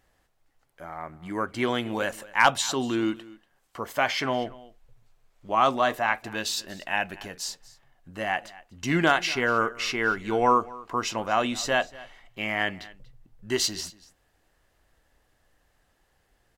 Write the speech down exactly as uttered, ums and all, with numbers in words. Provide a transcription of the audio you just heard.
Um, you are dealing with absolute professional wildlife activists and advocates that do not share share your personal value set, and this is